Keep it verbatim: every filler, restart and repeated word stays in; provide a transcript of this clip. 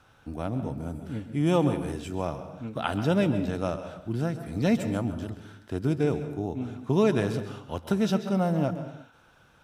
연구하는 보면 음. 이 위험의 외주와 음. 그 안전의 문제가 우리 사회에 굉장히 중요한 문제로 대두되어 있고 음. 그거에 대해서 어떻게 접근하느냐